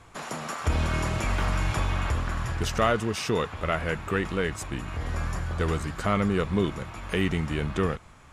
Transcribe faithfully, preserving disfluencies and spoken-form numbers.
The strides were short, but I had great leg speed. There was economy of movement, aiding the endurance.